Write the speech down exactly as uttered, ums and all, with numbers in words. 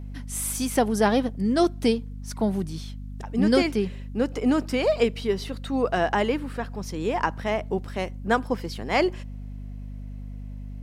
Si ça vous arrive, notez ce qu'on vous dit. Notez, notez. Notez, notez et puis surtout, euh, allez vous faire conseiller après auprès d'un professionnel.